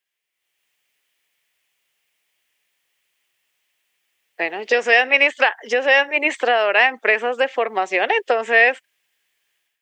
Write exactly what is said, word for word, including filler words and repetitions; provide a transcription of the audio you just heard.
Bueno, yo soy administra yo soy administradora de empresas de formación, entonces